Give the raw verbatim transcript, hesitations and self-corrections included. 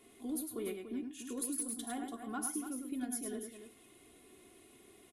Großprojekten stoßen zum Teil auf massive finanzielle